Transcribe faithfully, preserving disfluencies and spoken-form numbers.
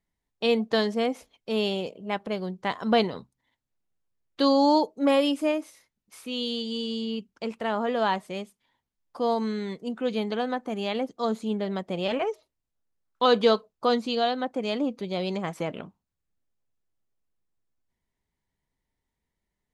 Entonces, eh, la pregunta, bueno, tú me dices si el trabajo lo haces con incluyendo los materiales o sin los materiales, o yo consigo los materiales y tú ya vienes a hacerlo.